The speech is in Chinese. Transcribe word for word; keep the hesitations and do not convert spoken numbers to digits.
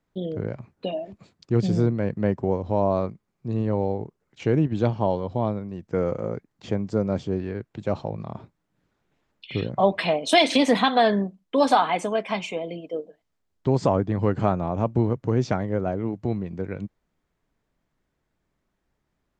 对嗯，啊，对，尤其是嗯美美国的话，你有学历比较好的话呢，你的签证那些也比较好拿。对啊，，OK，所以其实他们多少还是会看学历，对不对？多少一定会看啊，他不会不会想一个来路不明的人